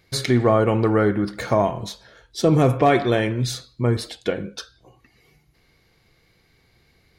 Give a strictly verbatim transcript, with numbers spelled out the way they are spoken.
mostly ride on the road with cars. Some have bike lanes, most don't.